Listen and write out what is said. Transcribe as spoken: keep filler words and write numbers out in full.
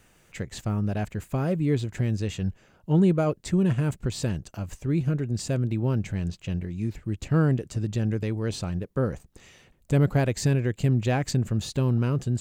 Metrics found that after five years of transition, only about two point five percent of three hundred seventy-one transgender youth returned to the gender they were assigned at birth. Democratic Senator Kim Jackson from Stone Mountain